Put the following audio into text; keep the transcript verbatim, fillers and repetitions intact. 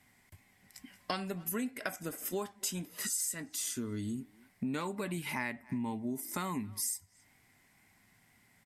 On the brink of the fourteenth century, nobody had mobile phones.